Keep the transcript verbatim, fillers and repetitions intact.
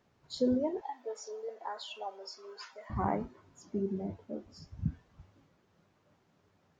Chilean and Brazilian astronomers use the high-speed networks.